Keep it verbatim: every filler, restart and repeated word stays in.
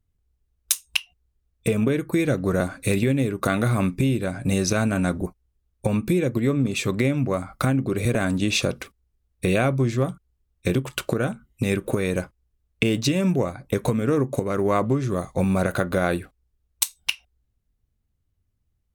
Embwa erikwiragura eriyo neirukanga aha mupiira nezaana nagwo. Omupiira guri omu maisho g'embwa kandi guriho erangi ishatu: eya bujwa, erikutukura n'erikwera. Egi embwa ekomire orukoba rwa bujwa omu maraka gaayo.